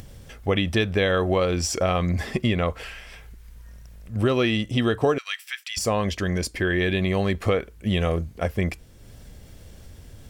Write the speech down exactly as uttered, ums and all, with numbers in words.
What he did there was, um, you know, really, he recorded like fifty songs during this period, and he only put, you know, I think